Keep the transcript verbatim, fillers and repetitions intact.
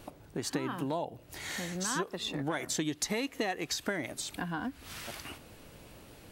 They stayed huh. low. Not so, the sugar. Right. So you take that experience. Uh-huh.